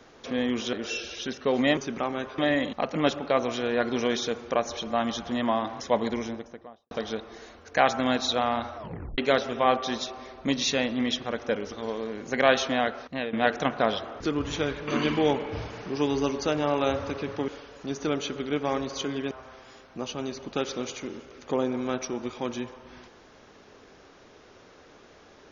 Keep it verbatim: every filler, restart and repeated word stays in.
Już, że już wszystko umiemy, bramek. A ten mecz pokazał, że jak dużo jeszcze pracy przed nami, że tu nie ma słabych drużyn w Ekstraklasie. Także każdy mecz trzeba biegać, wywalczyć. My dzisiaj nie mieliśmy charakteru. Zagraliśmy jak, nie wiem, jak trampkarze. Tylu dzisiaj nie było dużo do zarzucenia, ale tak jak powiem, nie stylem się wygrywa, oni strzelili więcej. Nasza nieskuteczność w kolejnym meczu wychodzi.